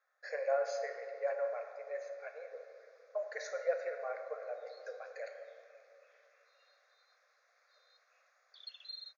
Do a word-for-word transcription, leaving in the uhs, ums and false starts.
General Severiano Martínez Anido, aunque solía firmar con el apellido materno.